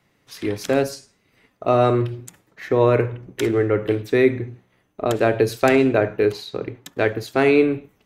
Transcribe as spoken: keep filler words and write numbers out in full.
C S S. Um, sure, tailwind.config. Uh, that is fine. That is sorry. That is fine.